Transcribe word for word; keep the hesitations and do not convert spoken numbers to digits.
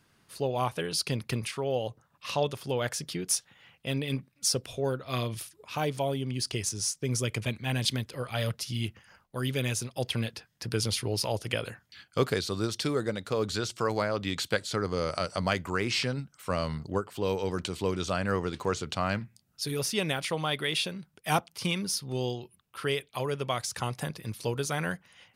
flow authors can control how the flow executes, and in support of high volume use cases, things like event management or I O T, or even as an alternate to business rules altogether. Okay, so those two are going to coexist for a while. Do you expect sort of a, a migration from workflow over to Flow Designer over the course of time? So you'll see a natural migration. App teams will create out-of-the-box content in Flow Designer,